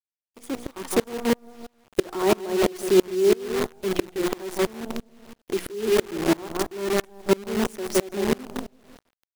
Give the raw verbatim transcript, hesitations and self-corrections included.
Is it possible that I might have seen you and your dear husband if we had not met only so suddenly?